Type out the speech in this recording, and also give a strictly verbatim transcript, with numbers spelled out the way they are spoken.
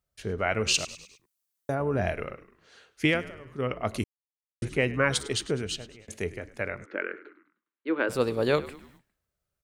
fővárosa. Például erről. Fiatalokról, akik egymást és közösen értéket teremtenek. Juhász Zoli vagyok.